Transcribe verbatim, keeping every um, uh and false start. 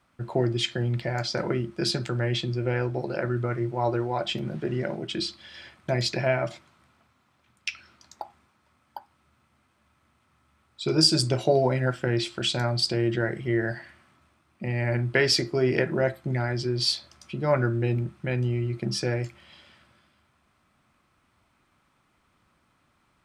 record the screencast. That way this information is available to everybody while they're watching the video, which is nice to have. So this is the whole interface for SoundStage right here, and basically it recognizes, if you go under men menu, you can say